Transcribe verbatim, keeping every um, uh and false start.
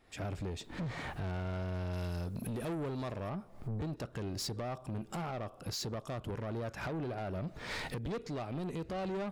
مش عارف ليش. آه لأول مرة بنتقل سباق من أعرق السباقات والراليات حول العالم، بيطلع من إيطاليا